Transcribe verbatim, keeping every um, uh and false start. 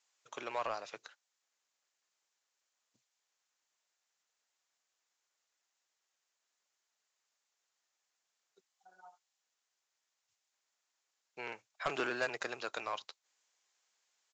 كل مرة على فكرة. إمم، الحمد لله إني كلمتك النهارده.